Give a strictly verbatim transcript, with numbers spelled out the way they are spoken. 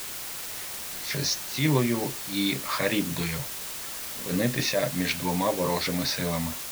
Фестілою і Харібдою винитися між двома ворожими силами.